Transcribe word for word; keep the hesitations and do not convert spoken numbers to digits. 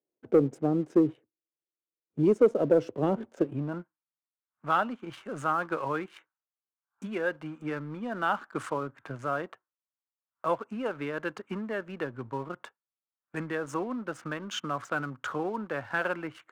achtundzwanzig. Jesus aber sprach zu ihnen: Wahrlich, ich sage euch, ihr, die ihr mir nachgefolgt seid, auch ihr werdet in der Wiedergeburt, wenn der Sohn des Menschen auf seinem Thron der Herrlichkeit